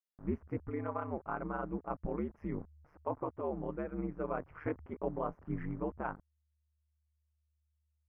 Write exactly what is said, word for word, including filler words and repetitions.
disciplinovanú armádu a políciu s ochotou modernizovať všetky oblasti života.